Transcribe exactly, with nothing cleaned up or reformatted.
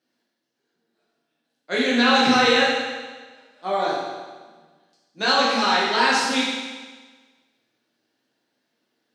Are you in Malachi yet? All right. Malachi, last week,